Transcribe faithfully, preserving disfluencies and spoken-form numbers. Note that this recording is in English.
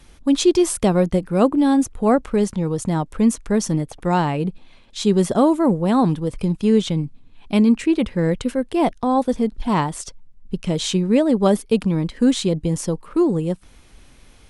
When she discovered that Grognon's poor prisoner was now Prince Percinet's bride, she was overwhelmed with confusion and entreated her to forget all that had passed, because she really was ignorant who she had been so cruelly afflicted.